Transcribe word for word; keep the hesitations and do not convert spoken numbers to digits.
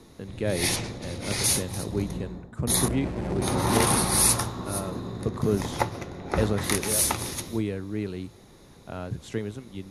engage and understand how we can contribute, how we can help, um, because, as I said, we are really, uh, extremism, you